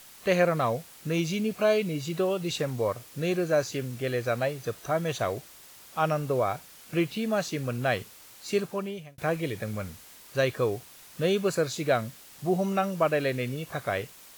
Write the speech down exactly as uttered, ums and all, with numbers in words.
तेहरानाव नैजि निफ्राय नैजिद' दिसेम्बर नैरोजा सिम गेलेजानाय जोबथा मेचआव आनन्दआ ब्रैथि मासि मोननाय शिरभनि हेंथा गेलेदोंमोन, जायखौ नै बोसोर सिगां बुहुमनां बादायलायनायनि थाखाय